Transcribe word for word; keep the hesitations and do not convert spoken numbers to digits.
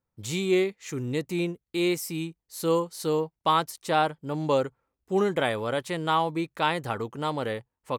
जी ए शून्य तीन ए सी स स पांच चार नंबर पूण ड्रायव्हराचें नांव बी कांय धाडूंक ना मरे फक